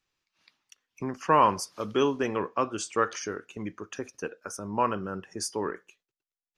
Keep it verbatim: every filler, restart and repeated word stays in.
In France, a building or other structure can be protected as a monument historique.